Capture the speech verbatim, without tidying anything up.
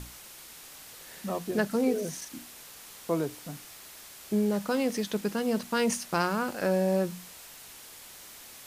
No, więc na koniec polecam. Na koniec jeszcze pytanie od Państwa.